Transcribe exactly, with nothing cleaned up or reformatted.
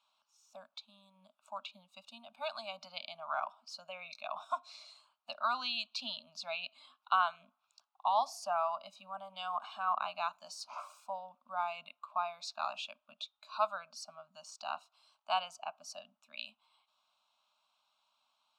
thirteen, fourteen, and fifteen. Apparently I did it in a row, so there you go. The early teens, right? Um, also, if you want to know how I got this full ride choir scholarship, which covered some of this stuff, that is episode three.